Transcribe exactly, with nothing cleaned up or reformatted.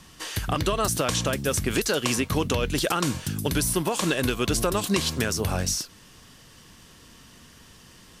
Am Donnerstag steigt das Gewitterrisiko deutlich an und bis zum Wochenende wird es dann noch nicht mehr so heiß.